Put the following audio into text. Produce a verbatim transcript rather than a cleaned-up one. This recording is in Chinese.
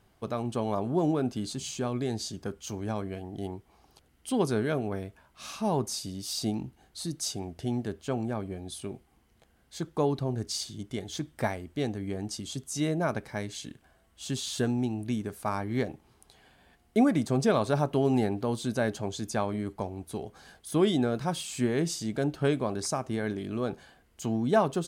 活当中啊，问问题是需要练习的主要原因。作者认为，好奇心是倾听的重要元素，是沟通的起点，是改变的缘起，是接纳的开始，是生命力的发轫。因为李崇建老师他多年都是在从事教育工作，所以呢，他学习跟推广的萨提尔理论主要就是